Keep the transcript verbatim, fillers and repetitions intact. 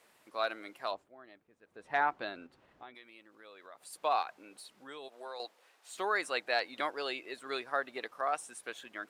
I'm glad I'm in California, because if this happened, I'm going to be in a really rough spot. And real world stories like that, you don't really, it's really hard to get across, especially during